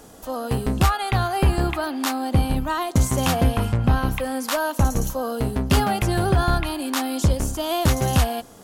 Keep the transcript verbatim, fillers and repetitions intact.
For you, wanting all of you, but no, it ain't right to say. My feelings were fine before you. Been way too long and you know you should stay away.